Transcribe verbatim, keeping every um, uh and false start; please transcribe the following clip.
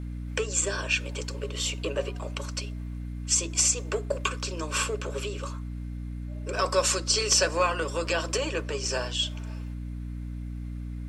paysage m'était tombé dessus et m'avait emporté. C'est, c'est beaucoup plus qu'il n'en faut pour vivre. Mais encore faut-il savoir le regarder, le paysage.